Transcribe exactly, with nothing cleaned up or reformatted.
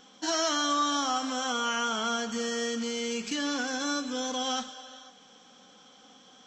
ومعادن كبره